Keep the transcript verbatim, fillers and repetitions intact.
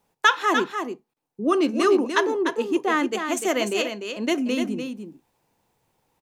tamharit woni lewru adandu e hitaande hesere nde e nder leydi ndi